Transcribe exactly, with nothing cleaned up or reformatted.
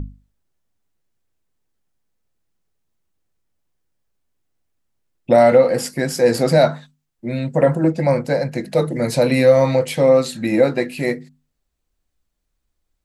Claro, es que es eso, o sea, mm, por ejemplo, últimamente en TikTok me han salido muchos videos de que